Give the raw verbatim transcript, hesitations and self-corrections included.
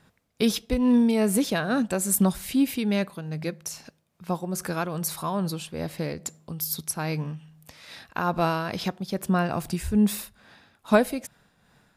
Ich bin mir sicher, dass es noch viel, viel mehr Gründe gibt, warum es gerade uns Frauen so schwer fällt, uns zu zeigen. Aber ich habe mich jetzt mal auf die fünf häufigsten